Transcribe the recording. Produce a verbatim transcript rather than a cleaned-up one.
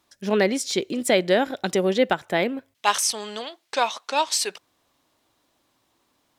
Journaliste chez Insider, interrogé par Time. Par son nom, Core Core se